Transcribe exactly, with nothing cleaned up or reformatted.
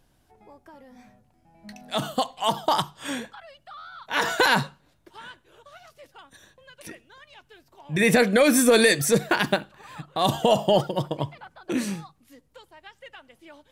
Did they touch noses or lips? Oh.